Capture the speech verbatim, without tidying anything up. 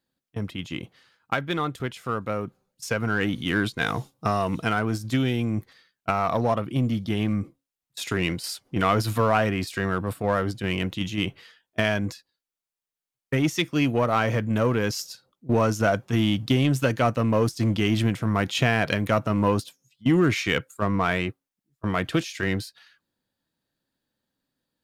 M T G. I've been on Twitch for about seven or eight years now, um, and I was doing uh, a lot of indie game streams. You know, I was a variety streamer before I was doing M T G, and basically what I had noticed was that the games that got the most engagement from my chat and got the most viewership from my from my Twitch streams